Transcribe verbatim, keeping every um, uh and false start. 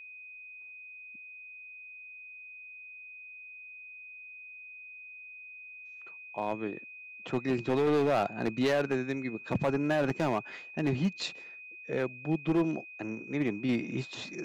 Abi çok ilginç oluyordu da hani bir yerde dediğim gibi kafa dinlerdik ama hani hiç e, bu durum hani ne bileyim bir hiç